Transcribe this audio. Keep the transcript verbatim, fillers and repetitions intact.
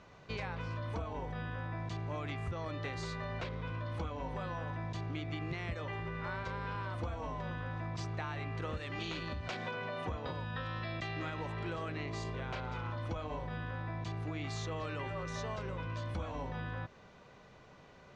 Fuego, horizontes. Fuego, fuego, mi dinero. Ah, fuego, está dentro de mí. Fuego, nuevos clones. Yeah. Fuego, fui solo. Yo solo. Fuego.